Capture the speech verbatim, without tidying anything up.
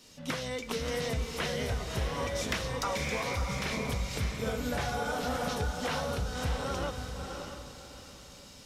Yeah, yeah, yeah. I want your love, your love.